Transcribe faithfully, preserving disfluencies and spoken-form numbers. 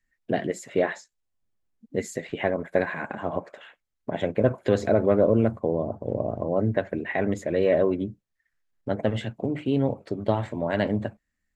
لا لسه في احسن، لسه في حاجه محتاجه احققها اكتر. وعشان كده كنت بسالك بقى، اقول لك هو هو هو انت في الحياه المثاليه قوي دي، ما انت مش هتكون في نقطه ضعف معينه انت